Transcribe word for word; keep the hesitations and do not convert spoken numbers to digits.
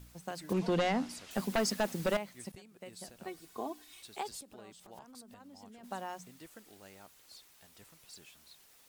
στα σκουλτουρέ. Έχω πάει σε κάτι Brecht, σε κάτι τέτοια τραγικό. Έτσι πρόσφατα να με πάνε σε μια παράσταση.